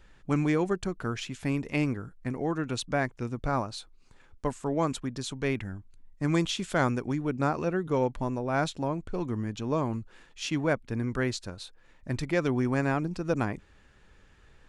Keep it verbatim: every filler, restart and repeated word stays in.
When we overtook her, she feigned anger and ordered us back to the palace. But for once we disobeyed her. And when she found that we would not let her go upon the last long pilgrimage alone, she wept and embraced us, and together we went out into the night.